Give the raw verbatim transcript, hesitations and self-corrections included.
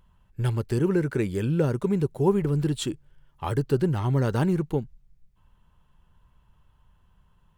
நம்ம தெருவுல இருக்குற எல்லாருக்கும் இந்த கோவிட் வந்துருச்சு, அடுத்தது நாமளா தான் இருப்போம்.